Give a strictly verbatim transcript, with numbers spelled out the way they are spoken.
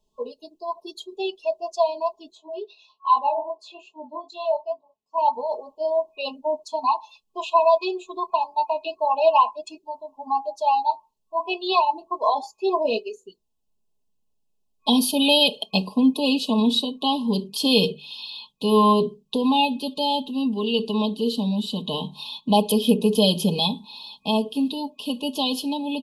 করি, কিন্তু কিছুতেই খেতে চায় না কিছুই। আবার হচ্ছে শুধু যে ওকে দুধ খাওয়াবো ওতেও পেট ভরছে না, তো সারাদিন শুধু কান্নাকাটি করে, রাতে ঠিক মতো ঘুমাতে চায় না। ওকে নিয়ে আমি খুব অস্থির হয়ে গেছি। আসলে এখন তো এই সমস্যাটা হচ্ছে। তো তোমার যেটা তুমি বললে, তোমার যে সমস্যাটা, বাচ্চা খেতে চাইছে না, আহ, কিন্তু খেতে চাইছে না বলে